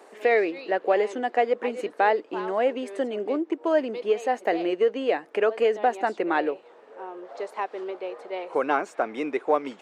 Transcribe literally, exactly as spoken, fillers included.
Ferry, la cual es una calle principal y no he visto ningún tipo de limpieza hasta el mediodía. Creo que es bastante malo. Jonás también dejó a millones